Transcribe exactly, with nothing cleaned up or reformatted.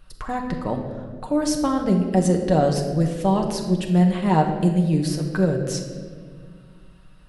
practical, corresponding as it does with thoughts which men have in the use of goods.